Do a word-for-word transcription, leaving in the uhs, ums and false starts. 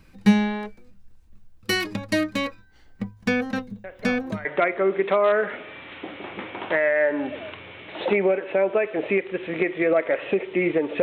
Test out my Geico guitar and see what it sounds like and see if this gives you like a sixties and